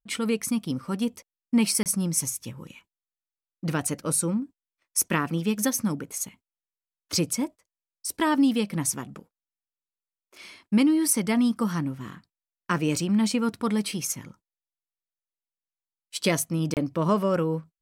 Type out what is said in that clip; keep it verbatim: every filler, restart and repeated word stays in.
člověk s někým chodit, než se s ním sestěhuje. dvacet osm. Správný věk zasnoubit se. třicet. Správný věk na svatbu. Jmenuji se Daný Kohanová a věřím na život podle čísel. Šťastný den pohovoru.